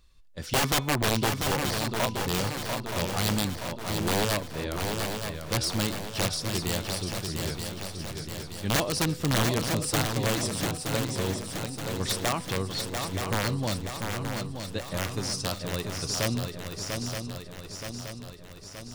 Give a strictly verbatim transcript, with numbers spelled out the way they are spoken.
If you've ever wondered what is up there, or I mean, way up there, this might just be the episode for you. You're not as unfamiliar with satellites as you think, though. For starters, you're on one. The Earth is a satellite of the Sun.